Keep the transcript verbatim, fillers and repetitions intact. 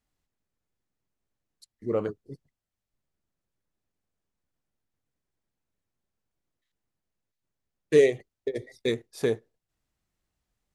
sicuramente. Sì, sì, sì, sì.